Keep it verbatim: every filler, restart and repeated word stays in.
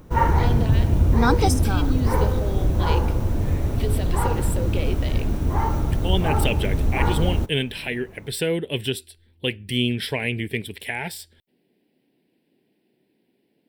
And that continues the whole, like, this episode is so gay thing. On that subject, I just want an entire episode of just, like, Dean trying new things with Cass.